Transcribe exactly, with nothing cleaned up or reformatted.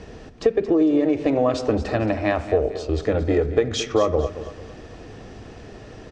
Typically, anything less than ten and a half volts is going to be a big struggle.